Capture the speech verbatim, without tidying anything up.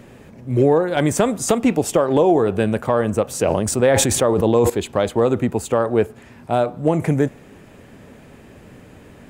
more, I mean, some, some people start lower than the car ends up selling, so they actually start with a low fish price, where other people start with uh, one conventional